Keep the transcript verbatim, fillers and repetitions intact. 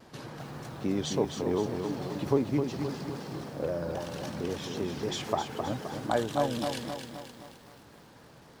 que sofreu, que foi vítima é, desse, desse fato, né? Mas não,